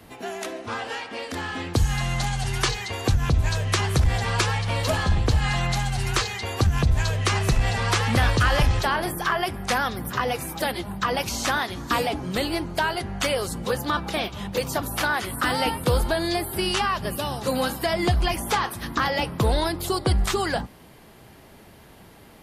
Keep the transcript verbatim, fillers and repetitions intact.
I like diamonds, I like stunning, I like shining, I like million dollar deals. Where's my pen? Bitch, I'm signing. I like those Balenciagas, the ones that look like socks. I like going to the Tula.